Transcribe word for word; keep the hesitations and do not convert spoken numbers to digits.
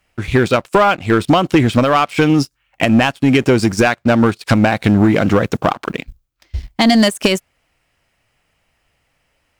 here's upfront, here's monthly, here's some other options. And that's when you get those exact numbers to come back and re-underwrite the property. And in this case,